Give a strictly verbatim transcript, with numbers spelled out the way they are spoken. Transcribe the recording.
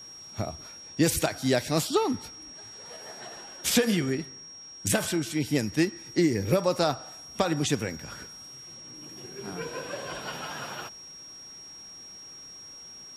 jest taki jak nasz rząd. Przemiły, zawsze uśmiechnięty i robota pali mu się w rękach.